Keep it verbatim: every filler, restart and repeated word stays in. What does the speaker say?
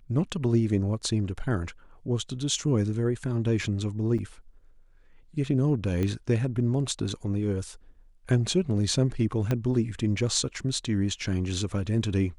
Not to believe in what seemed apparent was to destroy the very foundations of belief. Yet in old days there had been monsters on the earth, and certainly some people had believed in just such mysterious changes of identity.